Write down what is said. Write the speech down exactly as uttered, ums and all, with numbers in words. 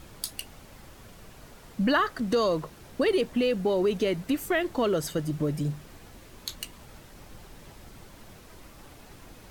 Black dog wey dey play ball wey get different colors for the body.